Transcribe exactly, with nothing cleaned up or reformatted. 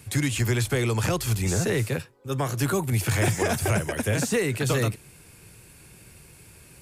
tuurtje willen spelen om geld te verdienen. Zeker. Dat mag natuurlijk ook niet vergeten worden op de vrijmarkt, hè? Zeker, dat, zeker. Dat,